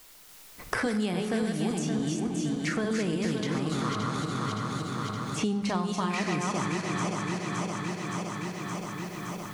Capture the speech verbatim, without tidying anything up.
客念分无极，春未对成行。今朝花树下，